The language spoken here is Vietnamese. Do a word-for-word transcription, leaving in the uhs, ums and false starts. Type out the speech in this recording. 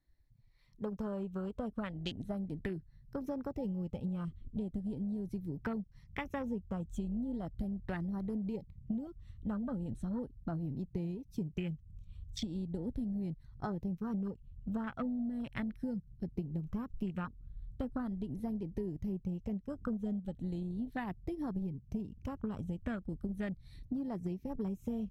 Đồng thời với tài khoản định danh điện tử, công dân có thể ngồi tại nhà để thực hiện nhiều dịch vụ công, các giao dịch tài chính như là thanh toán hóa đơn điện, nước, đóng bảo hiểm xã hội, bảo hiểm y tế, chuyển tiền. Chị Đỗ Thanh Huyền ở thành phố Hà Nội và ông Mai An Khương ở tỉnh Đồng Tháp kỳ vọng tài khoản định danh điện tử thay thế căn cước công dân vật lý và tích hợp hiển thị các loại giấy tờ của công dân như là giấy phép lái xe,